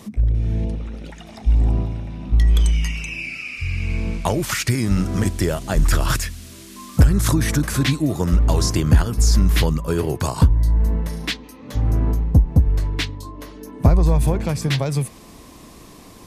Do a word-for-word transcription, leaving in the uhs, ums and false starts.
Aufstehen mit der Eintracht. Dein Frühstück für die Ohren aus dem Herzen von Europa. Weil wir so erfolgreich sind, weil so